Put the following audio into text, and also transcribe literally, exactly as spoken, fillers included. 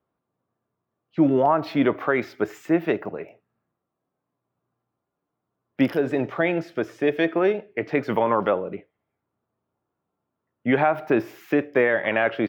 He wants you to pray specifically. Because in praying specifically, it takes vulnerability. You have to sit there and actually